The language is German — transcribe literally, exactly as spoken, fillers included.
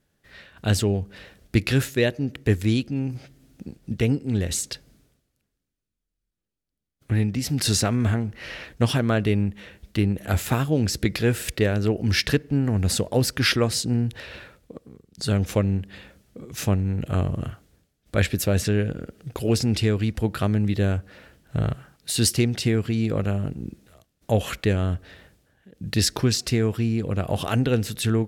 Also Begriff werdend, bewegen, denken lässt. Und in diesem Zusammenhang noch einmal den, den Erfahrungsbegriff, der so umstritten und das so ausgeschlossen, sagen von, von äh, beispielsweise großen Theorieprogrammen wie der äh, Systemtheorie oder auch der Diskurstheorie oder auch anderen soziologischen